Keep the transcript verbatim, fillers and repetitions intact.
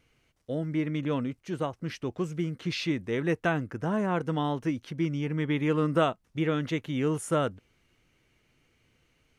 on bir milyon üç yüz altmış dokuz bin kişi devletten gıda yardımı aldı iki bin yirmi bir yılında. Bir önceki yılsa